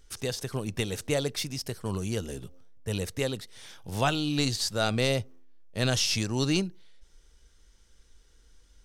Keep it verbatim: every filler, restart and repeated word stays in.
τεχνο... η τελευταία λέξη της τεχνολογίας, δηλαδή το. Τελευταία λέξη. Βάλεις δαμέ ένα σιρούδιν